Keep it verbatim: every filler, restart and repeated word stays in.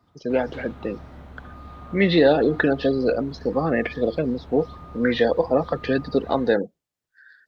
سلاح ذو حدين. من جهة يمكن أن تعزز الأمن السيبراني بشكل غير مسبوق، ومن جهة أخرى قد تهدد الأنظمة.